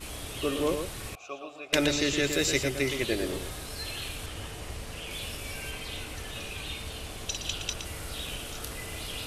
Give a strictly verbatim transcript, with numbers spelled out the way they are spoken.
করব সবুজ এখানে শেষ হয়েছে সেখান থেকে কেটে নেব